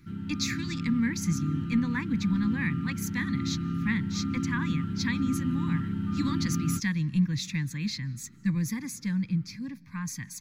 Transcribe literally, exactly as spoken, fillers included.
It truly immerses you in the language you want to learn, like Spanish, French, Italian, Chinese, and more. You won't just be studying English translations. The Rosetta Stone intuitive process